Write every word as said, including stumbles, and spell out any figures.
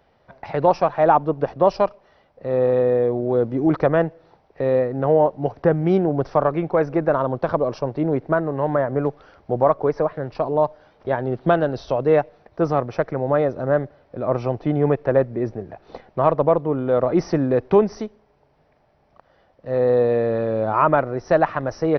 حداشر هيلعب ضد حداشر. آه وبيقول كمان آه ان هو مهتمين ومتفرجين كويس جدا على منتخب الارجنتين ويتمنوا ان هم يعملوا مباراه كويسه، واحنا ان شاء الله يعني نتمنى ان السعوديه تظهر بشكل مميز امام الارجنتين يوم الثلاث باذن الله. النهارده برضو الرئيس التونسي آه عمل رساله حماسيه